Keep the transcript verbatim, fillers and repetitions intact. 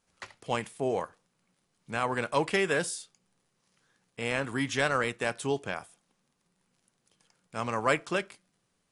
zero point four. Now we're going to OK this and regenerate that toolpath. Now I'm going to right click